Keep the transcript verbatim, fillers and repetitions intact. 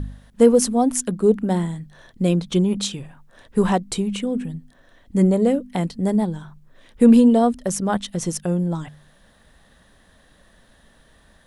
There was once a good man named Jannuccio, who had two children, Nanillo and Nanella, whom he loved as much as his own life.